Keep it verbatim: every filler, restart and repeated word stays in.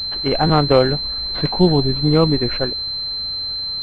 et Anindol se couvrent de vignobles et de chalets.